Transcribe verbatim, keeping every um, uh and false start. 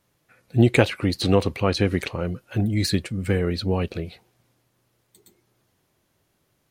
The new categories do not apply to every climb, and usage varies widely.